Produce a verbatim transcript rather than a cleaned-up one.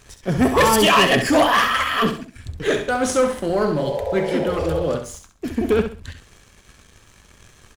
That was so formal. Like you don't know us.